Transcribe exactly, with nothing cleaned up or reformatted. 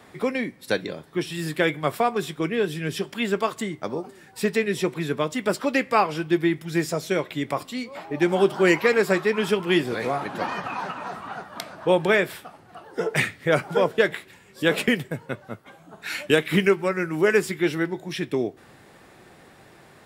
Connu, c'est-à-dire que je disais qu'avec ma femme, je suis connu dans une surprise partie. Ah bon? C'était une surprise de partie parce qu'au départ, je devais épouser sa sœur qui est partie et de me retrouver avec elle, ça a été une surprise. Ouais, bon, bref. Il n'y a qu'une... Il n'y a qu'une bonne nouvelle, c'est que je vais me coucher tôt.